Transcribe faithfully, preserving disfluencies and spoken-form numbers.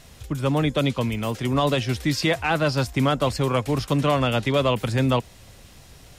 Puigdemont i Toni Comín. El Tribunal de Justícia ha desestimat el seu recurs contra la negativa del president del